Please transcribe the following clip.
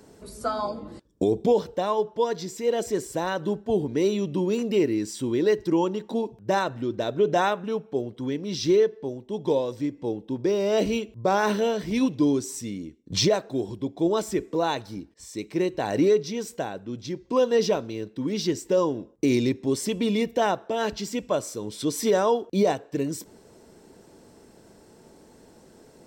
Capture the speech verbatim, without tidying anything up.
O portal pode ser acessado por meio do endereço eletrônico w w w ponto m g ponto gov ponto b r barra Rio Doce. De acordo com a CEPLAG, Secretaria de Estado de Planejamento e Gestão, ele possibilita a participação social e a transparência